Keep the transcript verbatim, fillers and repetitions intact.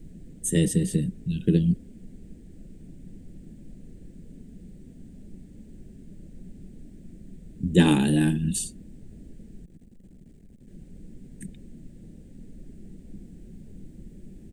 Sí, sí, sí, yo creo. Ya, ya. es-